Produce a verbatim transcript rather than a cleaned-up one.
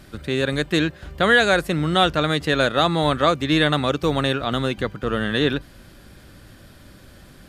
செய்தியரங்கத்தில் தமிழக அரசின் முன்னாள் தலைமைச் செயலர் ராம்மோகன் ராவ் திடீரென மருத்துவமனையில் அனுமதிக்கப்பட்டுள்ள நிலையில்